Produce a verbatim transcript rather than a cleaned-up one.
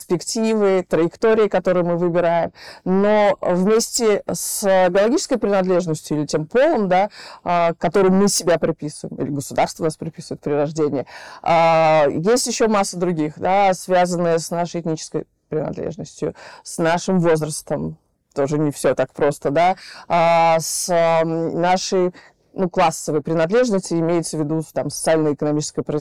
перспективы, траектории, которые мы выбираем. Но вместе с биологической принадлежностью или тем полом, да, которым мы себя приписываем, или государство нас приписывает при рождении, есть еще масса других, да, связанные с нашей этнической принадлежностью, с нашим возрастом. Тоже не все так просто, да, с нашей, ну, классовой принадлежности, имеется в виду там социально-экономическое